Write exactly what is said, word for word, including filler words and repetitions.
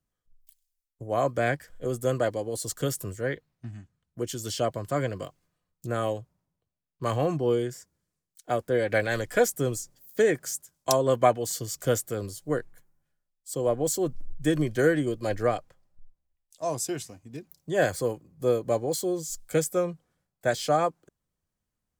a while back. It was done by Barbosa's Customs, right? Mm-hmm. Which is the shop I'm talking about. Now, my homeboys out there at Dynamic Customs fixed all of Barbosa's Customs work. So Barbosa did me dirty with my drop. Oh, seriously? He did? Yeah. So the Barbosa's Custom, that shop,